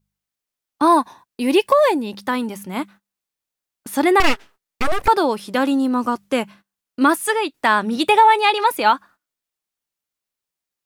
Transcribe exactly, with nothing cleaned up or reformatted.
ああ、百合公園に行きたいんですね。それなら、あの角を左に曲がって、まっすぐ行った右手側にありますよ。